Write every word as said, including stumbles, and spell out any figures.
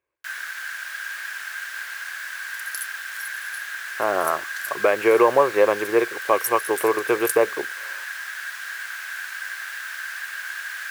Ha, bence öyle olmaz ya. Bence bilerek farklı farklı otolar üretebilir. Belki